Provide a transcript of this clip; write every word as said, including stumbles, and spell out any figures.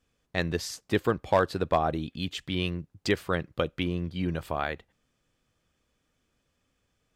and the different parts of the body, each being different but being unified.